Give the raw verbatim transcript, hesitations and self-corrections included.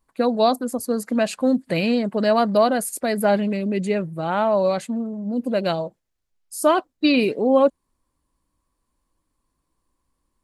Porque eu gosto dessas coisas que mexem com o tempo, né? Eu adoro essas paisagens meio medieval, eu acho mu- muito legal. Só que o